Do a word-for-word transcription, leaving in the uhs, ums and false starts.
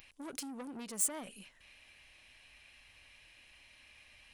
What do you want me to say?